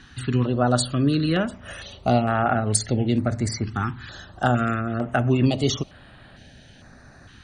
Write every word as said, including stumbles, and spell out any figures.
fer-ho arribar a les famílies, eh, els que vulguin participar. Eh, avui mateix